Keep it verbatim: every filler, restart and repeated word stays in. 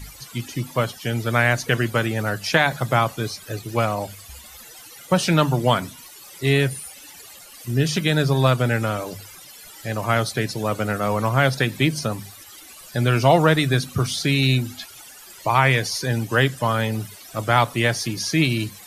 ask you two questions, and I ask everybody in our chat about this as well. Question number one, if Michigan is eleven and oh and Ohio State's eleven and oh and Ohio State beats them, and there's already this perceived bias and grapevine about the S E C